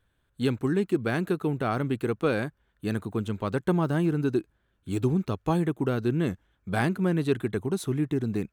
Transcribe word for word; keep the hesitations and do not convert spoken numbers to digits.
என் புள்ளைக்கு bank account ஆரம்பிக்கிறப்ப எனக்கு கொஞ்சம் பதட்டமா தான் இருந்தது, எதுவும் தப்பாயிடக் கூடாதுன்னு பேங்க் மேனேஜர்கிட்ட கூட சொல்லிட்டு இருந்தேன்.